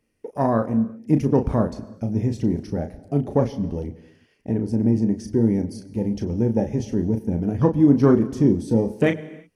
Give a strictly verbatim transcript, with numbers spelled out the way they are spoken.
are an integral part of the history of Trek, unquestionably. And it was an amazing experience getting to relive that history with them. And I hope you enjoyed it too. So thank